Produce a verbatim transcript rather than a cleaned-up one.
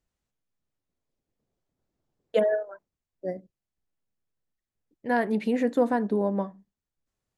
天，对，那你平时做饭多吗？